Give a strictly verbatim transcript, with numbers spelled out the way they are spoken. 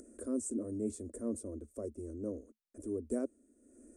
constant our nation counts on to fight the unknown, and through adapt